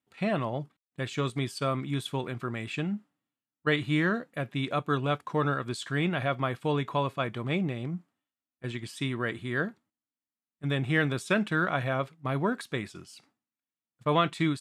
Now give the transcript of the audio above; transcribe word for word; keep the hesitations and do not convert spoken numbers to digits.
panel that shows me some useful information. Right here at the upper left corner of the screen, I have my fully qualified domain name, as you can see right here. And then here in the center, I have my workspaces. If I want to